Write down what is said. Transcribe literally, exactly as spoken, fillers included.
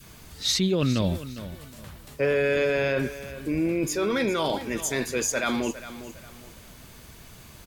Sì o no? Eh, secondo me no, nel senso che sarà molto